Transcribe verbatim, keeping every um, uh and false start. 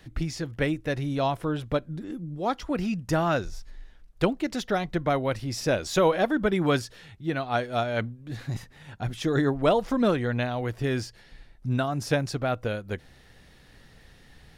piece of bait that he offers, but watch what he does. Don't get distracted by what he says. So everybody was, you know, I, I, I'm sure you're well familiar now with his nonsense about the, the